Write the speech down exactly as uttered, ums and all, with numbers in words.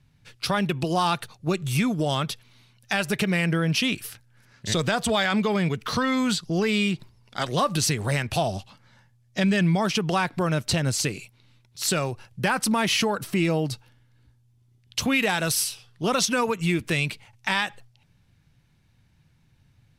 trying to block what you want as the commander-in-chief. Yeah. So that's why I'm going with Cruz, Lee. I'd love to see Rand Paul. And then Marsha Blackburn of Tennessee. So that's my short field. Tweet at us. Let us know what you think at